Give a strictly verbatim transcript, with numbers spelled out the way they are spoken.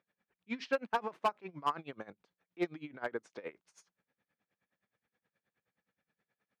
You shouldn't have a fucking monument in the United States.